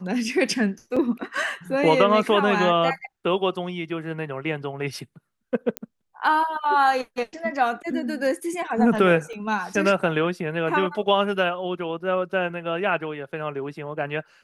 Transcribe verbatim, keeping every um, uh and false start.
的这个程度。所以我刚刚说那个德国综艺就是那种恋综类型。啊，也是那种，对对对对，最近好像很流行嘛。现在很流行这个，就不光是在欧洲，在在那个亚洲也非常流行。我感觉